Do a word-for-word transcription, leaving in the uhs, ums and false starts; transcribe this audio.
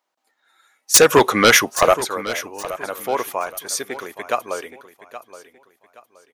Several commercial products are available and are fortified specifically for gut loading.